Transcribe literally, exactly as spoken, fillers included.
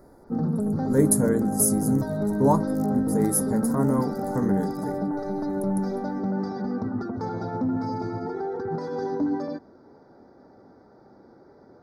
Later in the season, Block replaced Pantano permanently.